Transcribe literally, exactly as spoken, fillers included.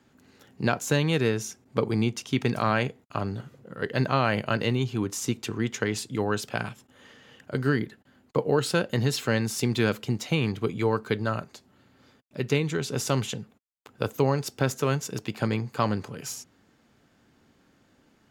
Not saying it is, but we need to keep an eye on an eye on any who would seek to retrace Yor's path. Agreed, but Orsa and his friends seem to have contained what Yor could not. A dangerous assumption. The Thorn's pestilence is becoming commonplace.